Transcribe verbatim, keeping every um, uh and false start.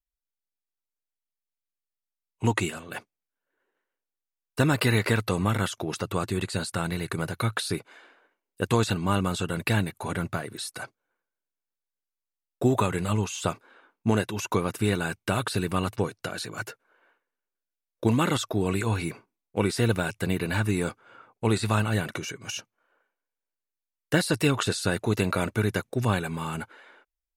Lukijalle. Tämä kirja kertoo marraskuusta tuhatyhdeksänsataaneljäkymmentäkaksi ja toisen maailmansodan käännekohdan päivistä. Kuukauden alussa monet uskoivat vielä, että akselivallat voittaisivat. Kun marraskuu oli ohi, oli selvää, että niiden häviö olisi vain ajan kysymys. Tässä teoksessa ei kuitenkaan pyritä kuvailemaan,